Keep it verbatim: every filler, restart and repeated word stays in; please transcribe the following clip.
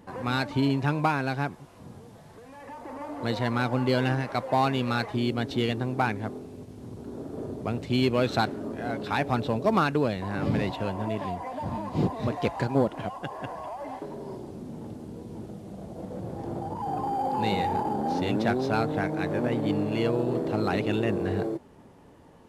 มาทีทั้งบ้านแล้วครับไม่ใช่มาคนเดียวนะฮะกระป๋อนี่มาทีมาเชียร์กันทั้งบ้านครับบางทีบริษัทขายผ่อนส่งก็มาด้วยนะฮะไม่ได้เชิญทั้งนิดนึงมาเก็บกระโงดครับนี่เสียงจากซาวด์แทร็กอาจจะได้ยินเลี้ยวถลายกันเล่นนะฮะ